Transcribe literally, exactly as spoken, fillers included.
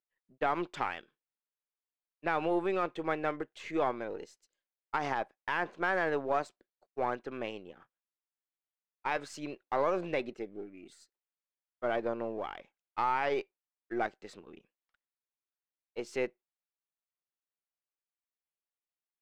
Dumb Time. Now moving on to my number two on my list. I have Ant-Man and the Wasp: Quantumania. I've seen a lot of negative reviews, but I don't know why. I like this movie. Is it